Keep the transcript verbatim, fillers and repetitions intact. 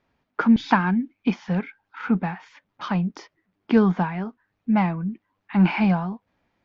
Cwmllan, uthr, rhywbeth, paent, gulddail, mewn, angheuol.